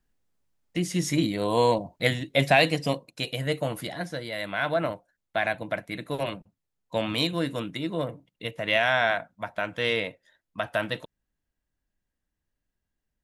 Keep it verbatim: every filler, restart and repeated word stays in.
Sí, sí, sí, yo, él, él sabe que, esto, que es de confianza y además, bueno, para compartir con, conmigo y contigo estaría bastante, bastante